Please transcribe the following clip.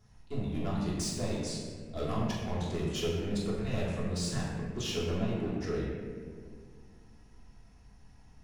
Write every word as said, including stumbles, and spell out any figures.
In the United States, a large quantity of sugar is prepared from the sap of the sugar maple tree.